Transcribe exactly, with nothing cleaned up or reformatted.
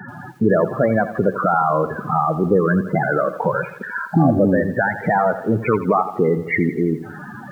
you know, playing up to the crowd. Uh, they were in Canada, of course. Uh, mm-hmm. But then Don Callis interrupted to